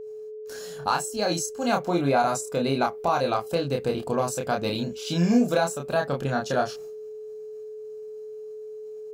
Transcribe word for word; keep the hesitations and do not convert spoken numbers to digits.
Asia îi spune apoi lui Aras că Leila pare la fel de periculoasă ca Derin și nu vrea să treacă prin același